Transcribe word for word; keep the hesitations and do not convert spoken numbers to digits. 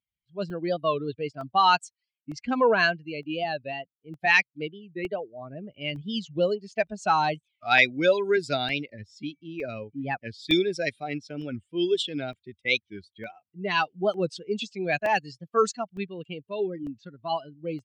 This wasn't a real vote. It was based on bots. He's come around to the idea that, in fact, maybe they don't want him, and he's willing to step aside. I will resign as C E O yep. as soon as I find someone foolish enough to take this job. Now, what, what's interesting about that is the first couple people that came forward and sort of raised